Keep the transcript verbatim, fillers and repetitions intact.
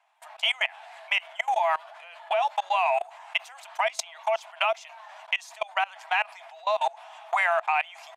T-Ram, man, you are well below, in terms of pricing, your cost of production is still rather dramatically below where uh, you can